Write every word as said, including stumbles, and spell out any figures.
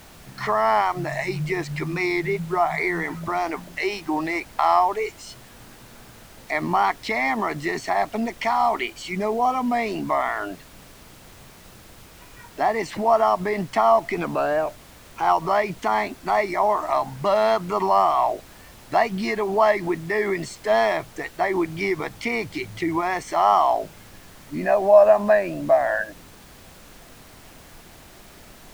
crime that he just committed right here in front of Eagle Nick Audits. And my camera just happened to caught it. You know what I mean, Burned? That is what I've been talking about. How they think they are above the law. They get away with doing stuff that they would give a ticket to us all. You know what I mean, Burned?